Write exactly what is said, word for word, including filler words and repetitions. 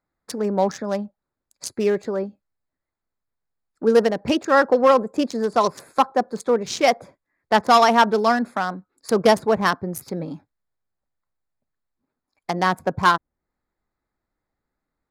emotionally, spiritually. We live in a patriarchal world that teaches us all fucked up, distorted shit. That's all I have to learn from. So guess what happens to me? And that's the path.